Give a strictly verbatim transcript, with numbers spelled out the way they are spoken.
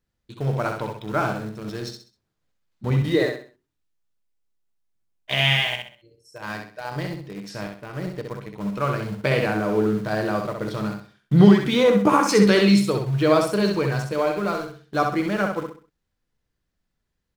y como para torturar. Entonces, muy bien. Exactamente, exactamente, porque controla, impera la voluntad de la otra persona. Muy bien, parce, entonces listo, llevas tres buenas, te valgo la, la primera por...